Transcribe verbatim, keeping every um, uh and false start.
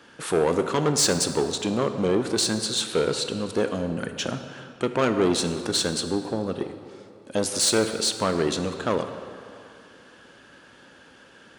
For the common sensibles do not move the senses first and of their own nature, but by reason of the sensible quality, as the surface by reason of colour.